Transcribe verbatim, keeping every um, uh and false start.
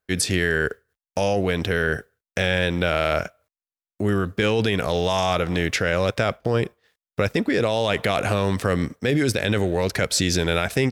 dudes here all winter, and uh, we were building a lot of new trail at that point. But I think we had all like got home from, maybe it was the end of a World Cup season. And I think